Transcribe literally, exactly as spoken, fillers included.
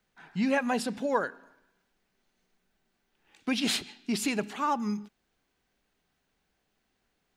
You have my support. But you, you see, the problem